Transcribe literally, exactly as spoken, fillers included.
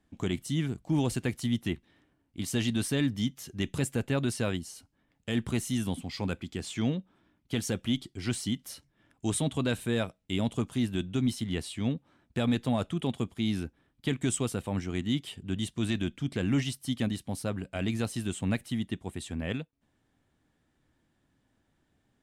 collective couvre cette activité. Il s'agit de celle dite des prestataires de services. Elle précise dans son champ d'application qu'elle s'applique, je cite, « aux centres d'affaires et entreprises de domiciliation permettant à toute entreprise, quelle que soit sa forme juridique, de disposer de toute la logistique indispensable à l'exercice de son activité professionnelle,